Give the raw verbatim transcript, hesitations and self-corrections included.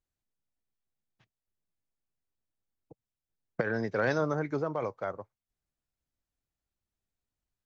Pero el nitrógeno no es el que usan para los carros.